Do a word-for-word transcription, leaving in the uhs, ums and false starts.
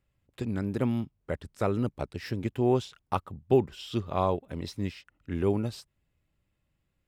تہٕ نندرَم پٮ۪ٹھٕ ژلنہٕ پتہٕ شۅنگِتھ اوس اکھ بوڈ سٕہہ آو ٲمِس نِش لیونس۔